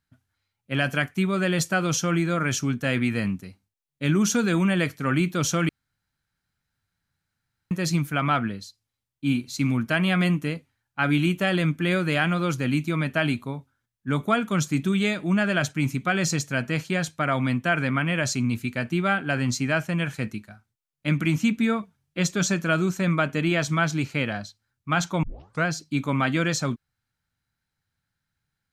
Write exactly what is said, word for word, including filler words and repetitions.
El atractivo del estado sólido resulta evidente. El uso de un electrolito sólido inflamables y, simultáneamente, habilita el empleo de ánodos de litio metálico, lo cual constituye una de las principales estrategias para aumentar de manera significativa la densidad energética. En principio, esto se traduce en baterías más ligeras, más compactas y con mayores autonomías.